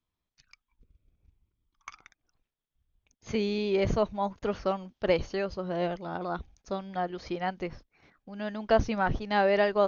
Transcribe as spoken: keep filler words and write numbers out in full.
Sí, esos monstruos son preciosos de ver, la verdad. Son alucinantes. Uno nunca se imagina ver algo